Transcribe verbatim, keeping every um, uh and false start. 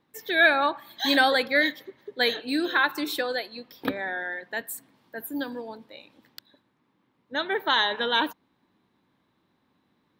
It's true. You know, like you're like you have to show that you care. That's that's the number one thing. Number five, the last